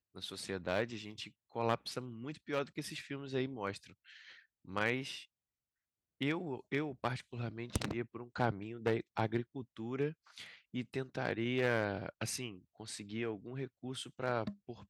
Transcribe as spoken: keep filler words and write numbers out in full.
na sociedade, a gente colapsa muito pior do que esses filmes aí mostram. Mas eu, eu particularmente iria por um caminho da agricultura e tentaria, assim, conseguir algum recurso para, por